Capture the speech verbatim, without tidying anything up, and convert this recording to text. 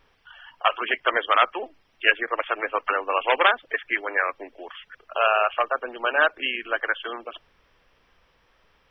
El projecte més barat, que hagi rebaixat més el preu de les obres, és qui guanya el concurs. Ha saltat enllumenat i la creació d'un